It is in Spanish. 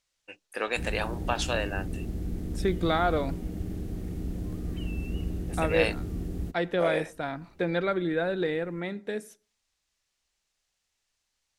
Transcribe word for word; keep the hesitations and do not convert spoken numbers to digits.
Creo que estarías un paso adelante. Sí, claro. A ver, Estarías, ahí te a va ver, esta. Tener la habilidad de leer mentes